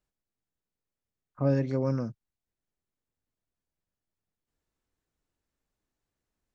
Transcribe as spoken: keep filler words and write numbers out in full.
Joder, qué bueno.